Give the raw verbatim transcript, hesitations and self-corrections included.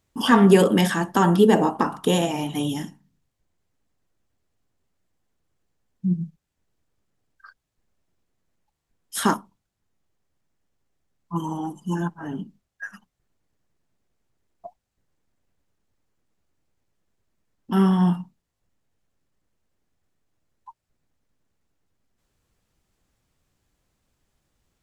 ทำเยอะไหมคะตอนที่แบบว่าปรับแก้อะไรเงี้ยอืมค่ะอ๋อใช่อ่า